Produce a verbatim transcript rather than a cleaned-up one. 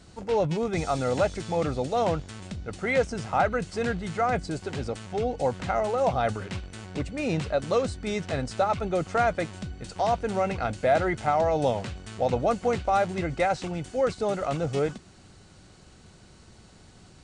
Capable of moving on their electric motors alone, the Prius's hybrid Synergy drive system is a full or parallel hybrid, which means at low speeds and in stop-and-go traffic, it's often running on battery power alone, while the one point five liter gasoline four-cylinder on the hood